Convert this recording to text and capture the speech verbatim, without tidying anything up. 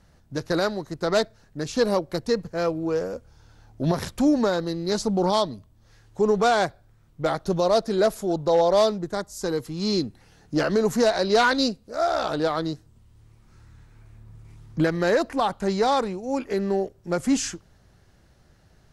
ده كلام وكتابات ناشرها وكاتبها و... ومختومه من ياسر برهامي. كونوا بقى باعتبارات اللف والدوران بتاعت السلفيين يعملوا فيها قال يعني اه قال يعني لما يطلع تيار يقول انه مفيش